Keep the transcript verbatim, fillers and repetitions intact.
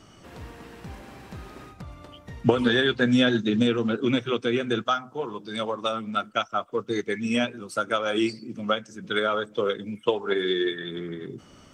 Bueno, ya yo tenía el dinero, una vez que lo tenían del banco, lo tenía guardado en una caja fuerte que tenía, lo sacaba ahí y normalmente se entregaba esto en un sobre